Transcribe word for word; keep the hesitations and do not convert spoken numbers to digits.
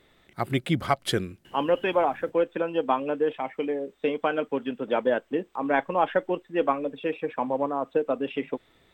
আপনি কি ভাবছেন? আমরা তো এবার আশা করেছিলাম যে বাংলাদেশ আসলে সেমিফাইনাল পর্যন্ত যাবে অ্যাটলিস্ট। আমরা এখনো আশা করছি যে বাংলাদেশের সে সম্ভাবনা আছে, তাদের সেই